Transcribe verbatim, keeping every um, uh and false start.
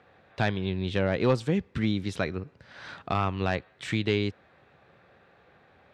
time in Indonesia, right? It was very brief. It's like um like three days.